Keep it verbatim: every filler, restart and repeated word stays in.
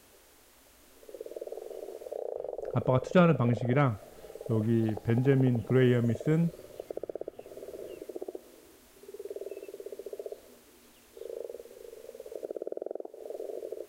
아빠가 투자하는 방식이랑 여기 벤저민 그레이엄이 쓴